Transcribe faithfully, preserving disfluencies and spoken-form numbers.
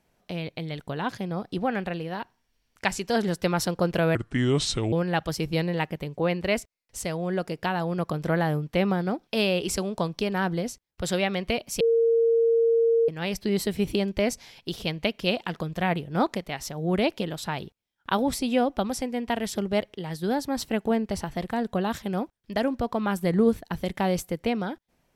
en, en el colágeno. Y bueno, en realidad casi todos los temas son controvertidos según la posición en la que te encuentres, según lo que cada uno controla de un tema, ¿no? Eh, y según con quién hables, pues obviamente si no hay estudios suficientes y gente que, al contrario, ¿no? Que te asegure que los hay. Agus y yo vamos a intentar resolver las dudas más frecuentes acerca del colágeno, dar un poco más de luz acerca de este tema